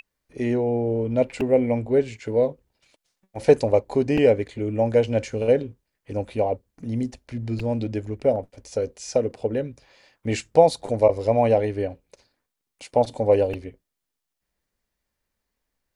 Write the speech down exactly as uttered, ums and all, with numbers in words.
et au natural language, tu vois. En fait, on va coder avec le langage naturel, et donc il y aura limite plus besoin de développeurs. En fait, ça va être ça le problème. Mais je pense qu'on va vraiment y arriver, hein. Je pense qu'on va y arriver.